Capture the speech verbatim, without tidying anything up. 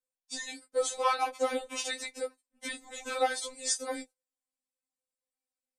Die Personalabteilung bestätigte, die Leistung ist drei.